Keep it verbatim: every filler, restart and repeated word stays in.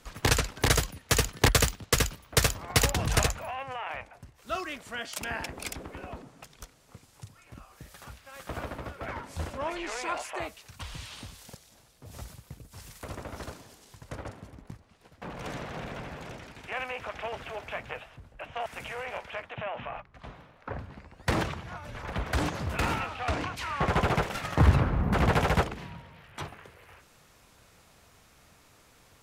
Online. Loading fresh mag. Throwing shot stick. The enemy controls two objectives. Assault securing objective Alpha.